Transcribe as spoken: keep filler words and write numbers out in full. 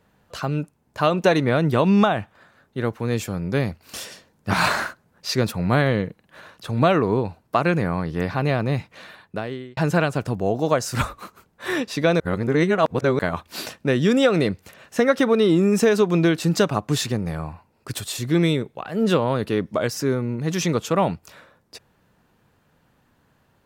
다음, 다음 달이면 연말이라고 보내주셨는데, 야, 시간 정말, 정말로 빠르네요. 이게 한 해 한 해 나이 한 살 한 살 더 먹어갈수록 시간을 여러분들에게 해결하고 못해볼까요? 네, 윤희 형님. 생각해보니 인쇄소 분들 진짜 바쁘시겠네요. 그쵸. 지금이 완전 이렇게 말씀해주신 것처럼